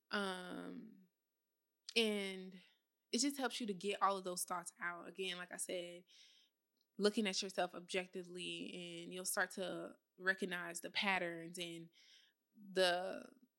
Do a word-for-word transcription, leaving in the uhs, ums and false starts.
Um, and it just helps you to get all of those thoughts out. Again, like I said, looking at yourself objectively, and you'll start to recognize the patterns and the